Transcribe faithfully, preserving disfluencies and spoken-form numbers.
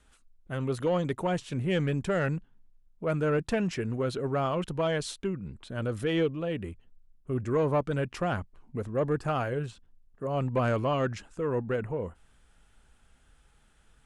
and was going to question him in turn, when their attention was aroused by a student and a veiled lady, who drove up in a trap with rubber tires, drawn by a large thoroughbred horse.